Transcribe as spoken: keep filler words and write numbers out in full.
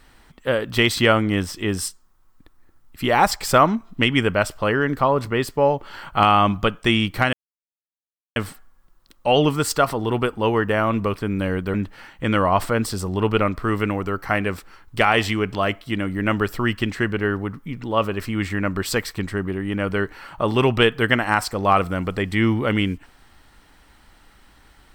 uh, Jace Young is is. If you ask some, maybe the best player in college baseball, um, but the kind of all of the stuff a little bit lower down, both in their, their in their offense, is a little bit unproven, or they're kind of guys you would like. You know, your number three contributor would you'd love it if he was your number six contributor. You know, they're a little bit. They're going to ask a lot of them, but they do. I mean.